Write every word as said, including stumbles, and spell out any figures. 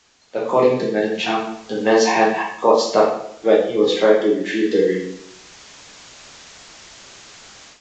According to Madam Chang, the man's hand got stuck when he was trying to retrieve the ring.